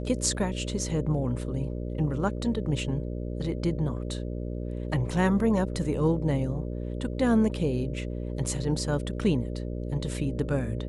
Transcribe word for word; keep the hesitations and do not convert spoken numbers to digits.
Kit scratched his head mournfully, in reluctant admission that it did not, and clambering up to the old nail, took down the cage and set himself to clean it and to feed the bird.